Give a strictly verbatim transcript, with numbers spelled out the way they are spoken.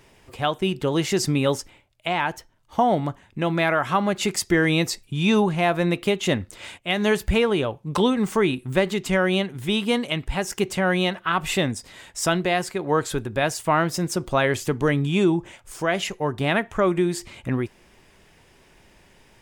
Healthy, delicious meals at home, no matter how much experience you have in the kitchen. And there's paleo, gluten-free, vegetarian, vegan, and pescatarian options. Sunbasket works with the best farms and suppliers to bring you fresh organic produce and re-